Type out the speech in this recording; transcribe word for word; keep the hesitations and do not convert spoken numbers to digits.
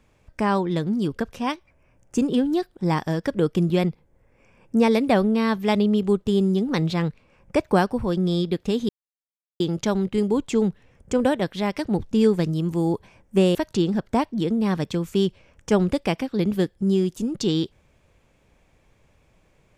cao lẫn nhiều cấp khác, chính yếu nhất là ở cấp độ kinh doanh. Nhà lãnh đạo Nga Vladimir Putin nhấn mạnh rằng kết quả của hội nghị được thể hiện trong tuyên bố chung, trong đó đặt ra các mục tiêu và nhiệm vụ về phát triển hợp tác giữa Nga và châu Phi trong tất cả các lĩnh vực như chính trị,